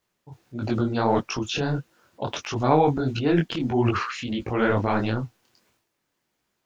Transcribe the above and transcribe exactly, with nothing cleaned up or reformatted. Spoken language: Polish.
Gdyby miało czucie, odczuwałoby wielki ból w chwili polerowania.